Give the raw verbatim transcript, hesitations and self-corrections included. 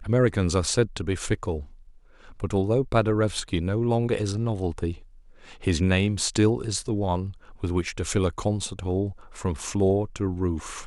Americans are said to be fickle, but although Paderewski no longer is a novelty, his name still is the one with which to fill a concert hall from floor to roof.